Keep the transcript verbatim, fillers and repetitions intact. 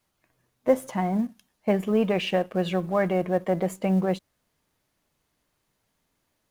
This time, his leadership was rewarded with the Distinguished